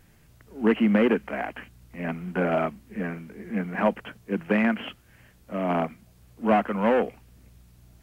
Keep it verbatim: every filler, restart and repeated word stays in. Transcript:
Ricky made it that, and uh, and and helped advance uh, rock and roll.